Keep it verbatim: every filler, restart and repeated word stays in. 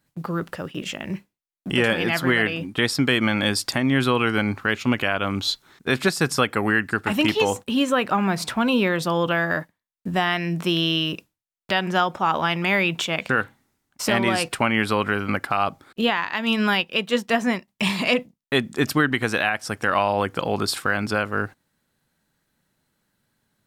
group cohesion. Yeah, it's everybody. Weird. Jason Bateman is ten years older than Rachel McAdams. It's just, it's like a weird group of people. I think people. He's, he's like almost twenty years older than the Denzel plotline married chick. Sure. So and he's like, twenty years older than the cop. Yeah, I mean, like, it just doesn't... It, it It's weird because it acts like they're all, like, the oldest friends ever.